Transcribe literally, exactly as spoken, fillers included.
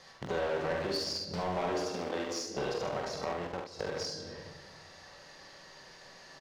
The drug use normally stimulates the stomach's parameter cells.